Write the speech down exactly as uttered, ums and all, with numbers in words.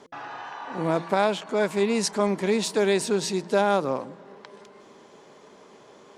Uma Páscoa feliz com Cristo ressuscitado.